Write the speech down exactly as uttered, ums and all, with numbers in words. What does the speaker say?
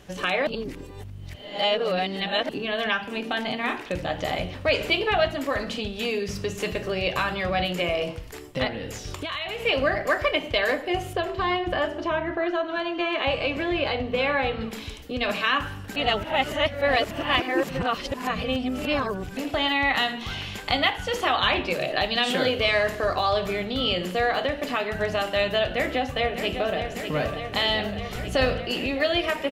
tired. And, you know, they're not going to be fun to interact with that day. Right, think about what's important to you specifically on your wedding day. There I, it is. Yeah, I always say we're, we're kind of therapists sometimes as photographers on the wedding day. I, I really, I'm there, I'm, you know, half, you know, planner, um, and that's just how I do it. I mean, I'm sure. really there for all of your needs. There are other photographers out there that they're just there to take photos. Right. Um, so you really have to